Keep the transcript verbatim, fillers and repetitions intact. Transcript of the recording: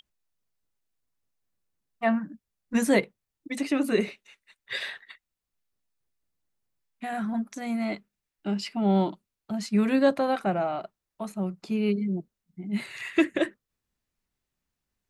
いや、むずい。めちゃくちゃむずい。いや、本当にね。あ、しかも、私夜型だから、朝起きれるのね。